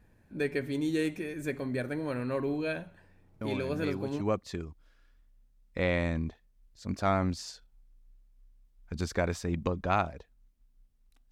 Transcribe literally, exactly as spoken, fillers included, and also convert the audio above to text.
De que Finn y Jake se convierten como en una oruga no, y luego se los come. What you up to? And sometimes I just gotta say, but God.